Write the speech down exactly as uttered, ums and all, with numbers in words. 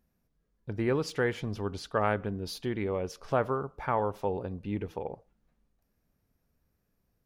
The illustrations were described in the studio as clever, powerful, and beautiful.